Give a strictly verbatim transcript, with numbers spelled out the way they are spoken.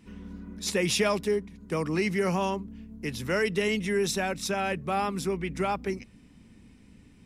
Stay sheltered. Don't leave your home. It's very dangerous outside. Bombs will be dropping